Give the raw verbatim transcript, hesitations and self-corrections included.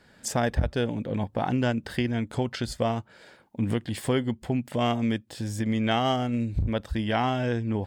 Zeit hatte und auch noch bei anderen Trainern, Coaches war und wirklich vollgepumpt war mit Seminaren, Material,